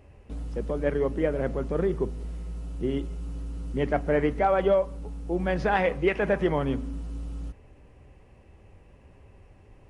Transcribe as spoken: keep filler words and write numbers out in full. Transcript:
sector de Río Piedras de Puerto Rico, y mientras predicaba yo un mensaje, di este testimonio.